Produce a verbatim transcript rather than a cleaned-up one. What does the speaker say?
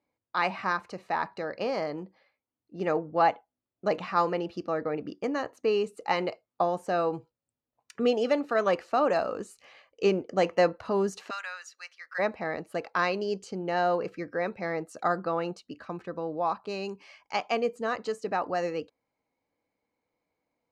I have to factor in, you know, what, like how many people are going to be in that space. And also, I mean, even for like photos, in like the posed photos with your grandparents, like I need to know if your grandparents are going to be comfortable walking. A- And it's not just about whether they